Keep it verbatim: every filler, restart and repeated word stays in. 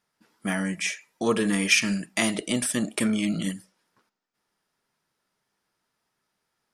marriage, ordination, and infant communion.